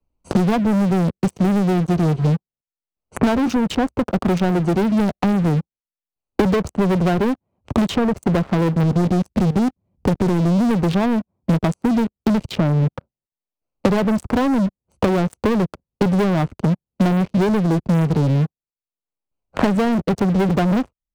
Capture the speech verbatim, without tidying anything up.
Яблоневые и сливовые деревья. Снаружи участок окружали деревья айвы. Удобства во дворе включали в себя холодное воду из трубы, которая лениво бежала на посуду или в чайник. Рядом с краном стоял столик и две лавки, на них ели в летнее время. Хозяин этих двух домов